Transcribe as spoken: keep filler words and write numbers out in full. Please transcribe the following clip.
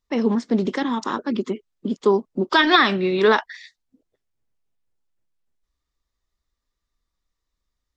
apa ya, humas pendidikan apa-apa gitu ya. Gitu. Bukan lah, gila.